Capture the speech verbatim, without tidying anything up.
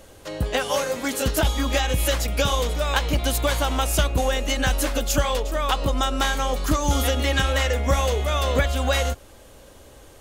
In order to reach the top, you gotta set your goals. I kicked the squares out my circle and then I took control. I put my mind on cruise and then I let it roll. Graduated.